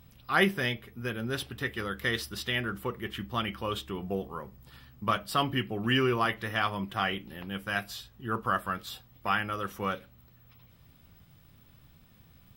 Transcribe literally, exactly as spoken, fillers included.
I think that in this particular case, the standard foot gets you plenty close to a bolt rope. But some people really like to have them tight, and if that's your preference, buy another foot.